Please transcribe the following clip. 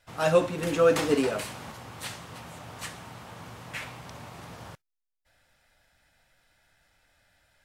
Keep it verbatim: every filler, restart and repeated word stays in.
I hope you've enjoyed the video.